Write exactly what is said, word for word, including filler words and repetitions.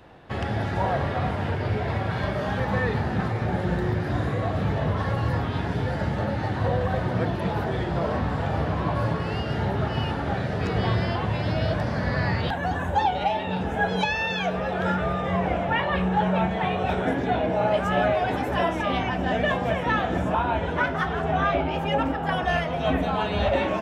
If you're not come down early,